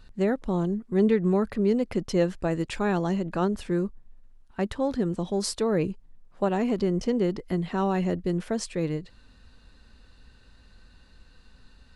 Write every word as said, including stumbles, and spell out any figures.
Thereupon, rendered more communicative by the trial I had gone through, I told him the whole story, what I had intended and how I had been frustrated.